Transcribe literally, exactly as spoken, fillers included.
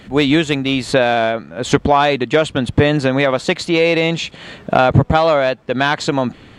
We're using these uh, supplied adjustments pins, and we have a sixty-eight inch uh, propeller at the maximum.